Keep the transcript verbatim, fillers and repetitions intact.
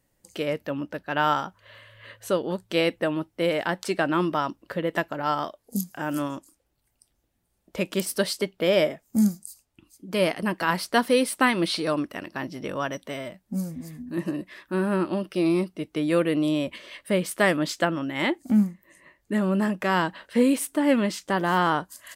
OK って思ったから、そう OK って思って、あっちがナンバーくれたから、うん、あのテキストしてて、うん、でなんか明日フェイスタイムしようみたいな感じで言われて、うんうん、うん、OK って言って夜にフェイスタイムしたのね。うん、でもなんかフェイスタイムしたら